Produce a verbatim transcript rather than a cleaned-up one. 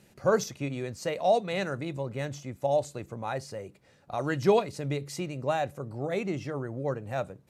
persecute you and say all manner of evil against you falsely for my sake. Uh, rejoice and be exceeding glad, for great is your reward in heaven.